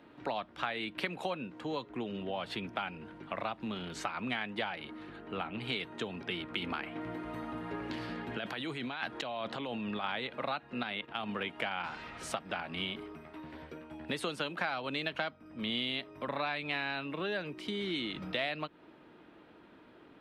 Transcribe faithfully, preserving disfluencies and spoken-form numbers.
ปลอดภัยเข้มข้นทั่วกรุงวอชิงตันรับมือสามงานใหญ่หลังเหตุโจมตีปีใหม่และพายุหิมะจอถล่มหลายรัฐในอเมริกาสัปดาห์นี้ในส่วนเสริมข่าววันนี้นะครับมีรายงานเรื่องที่แดน